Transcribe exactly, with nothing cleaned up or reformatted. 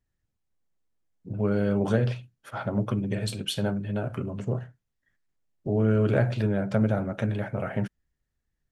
و- وغالي، فاحنا ممكن نجهز لبسنا من هنا قبل ما نروح، والأكل نعتمد على المكان اللي احنا رايحين